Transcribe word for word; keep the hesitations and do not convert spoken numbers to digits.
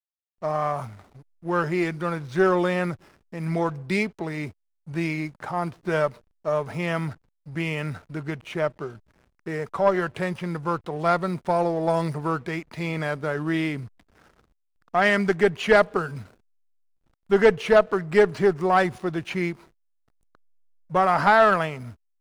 uh, where he had going to zero in and more deeply the concept of him being the good shepherd. Uh, call your attention to verse eleven. Follow along to verse eighteen as I read. I am the good shepherd. The good shepherd gives his life for the sheep. But a hireling